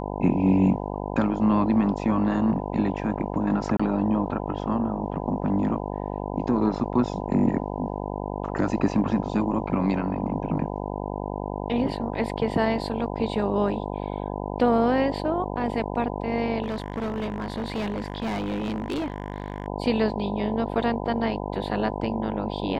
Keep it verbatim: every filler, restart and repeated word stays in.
eh, tal vez no dimensionan el hecho de que pueden hacerle daño a otra persona, a otro compañero, y todo eso pues eh, casi que cien por ciento seguro que lo miran en internet. Eso, es que es a eso lo que yo voy. Todo eso hace parte de los problemas sociales que hay hoy en día. Si los niños no fueran tan adictos a la tecnología,